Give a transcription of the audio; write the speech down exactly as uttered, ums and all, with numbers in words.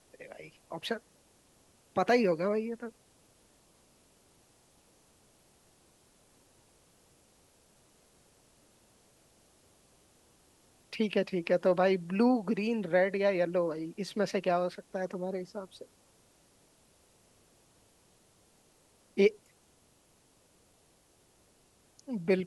अरे भाई ऑप्शन पता ही होगा भाई ये तो। ठीक है ठीक है, तो भाई ब्लू ग्रीन रेड या येलो भाई, इसमें से क्या हो सकता है तुम्हारे हिसाब से? ए, बिल्कुल